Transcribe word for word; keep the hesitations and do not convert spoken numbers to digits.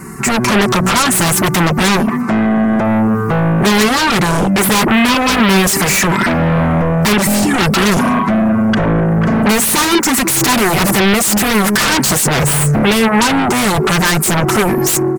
through a chemical process within the brain. The reality is that no one knows for sure, and few agree. The scientific study of the mystery of consciousness may one day provide some clues.